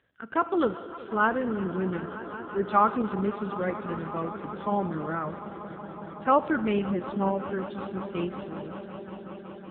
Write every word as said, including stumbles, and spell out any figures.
A couple of slatternly women were talking to Missus Reichman about the calm morale. Telford made his small purchases hastily.